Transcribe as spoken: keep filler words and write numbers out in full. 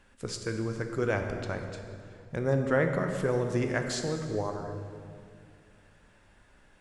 feasted with a good appetite, and then drank our fill of the excellent water.